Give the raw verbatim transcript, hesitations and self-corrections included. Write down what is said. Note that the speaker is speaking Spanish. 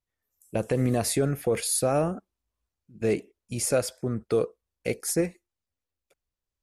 La terminación forzada de isas punto exe